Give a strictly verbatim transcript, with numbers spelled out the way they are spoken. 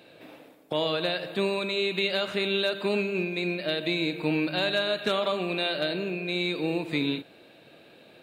قال ائتوني بأخ لكم من أبيكم ألا ترون أني أوفي